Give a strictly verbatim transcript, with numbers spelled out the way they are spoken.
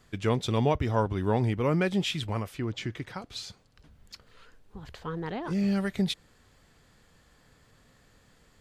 Johnson, I might be horribly wrong here, but I imagine she's won a few Echuca Cups. We'll have to find that out. Yeah, I reckon she...